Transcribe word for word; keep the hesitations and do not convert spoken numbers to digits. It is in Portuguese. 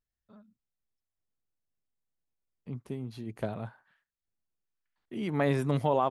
Entendi, cara. Ih, mas não rolava